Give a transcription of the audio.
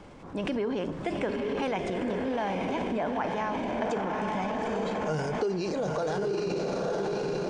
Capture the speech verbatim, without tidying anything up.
Những cái biểu hiện tích cực hay là chỉ những lời nhắc nhở ngoại giao ở chừng mực như thế? À, tôi nghĩ là có lẽ